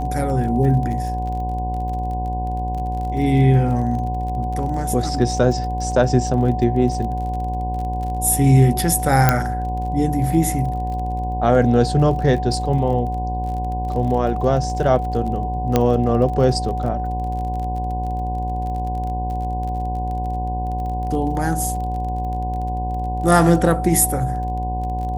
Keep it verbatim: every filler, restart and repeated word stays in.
caro de Welbeck. Y um, Thomas. Pues que está, está, está muy difícil. Sí, de hecho está bien difícil. A ver, no es un objeto, es como, como algo abstracto, no, no, no lo puedes tocar. Tomás. No, dame otra pista.